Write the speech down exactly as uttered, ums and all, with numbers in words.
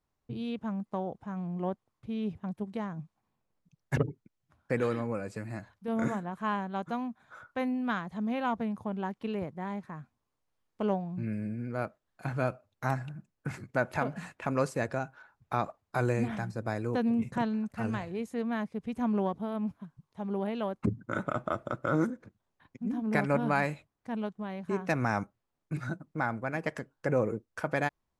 พี่พังโต๊ะพังรถพี่พังทุกอย่างเคยโดนมาหมดแล้วใช่ไหมฮะโดนมาหมดแล้วค่ะเราต้องเป็นหมาทำให้เราเป็นคนละกิเลสได้ค่ะปลงอืมแบบอ่ะแบบอ่ะแบบทเออำทำรถเสียก็เอาเอาเลยนะตามสบายลูกจนนี่คันคันใหม่เอาเลย ที่ซื้อมาคือพี่ทำรั้วเพิ่มค่ะทำรั้วให้รถ ทำรั้กันรถไว้วเพิ่มกันรถไว้ค่ะ ที่แต่หมาหมามันก็น่าจะกระโดดเข้าไปได้